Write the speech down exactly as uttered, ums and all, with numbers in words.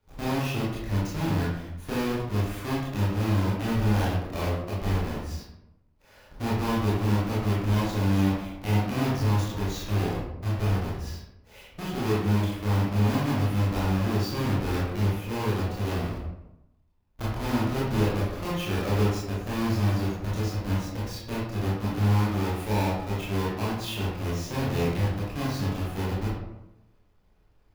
flower-shaped container filled with fruit and grain in the light of abundance. We're going to become a public gasoline and inexhaustible store, abundance. Here's the word used from another review by Louis Sonnenberg in Florida today. Upon Olympia, a culture awaits the thousands of participants expected at the inaugural Fall Cultural Arts Showcase Sunday at the Kill Center for the